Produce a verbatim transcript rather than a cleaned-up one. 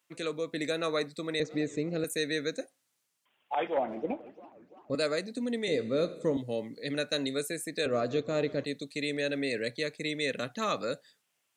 කියලා ඔබ පිළිගන්නවා වෛද්‍යතුමනි S B S සිංහල සේවය වෙත. ආයිබෝවන් නේද? හොඳයි වෛද්‍යතුමනි මේ work from home එහෙම නැත්නම් නිවසේ සිට රාජකාරී කටයුතු කිරීම යන මේ රැකියා කිරීමේ රටාව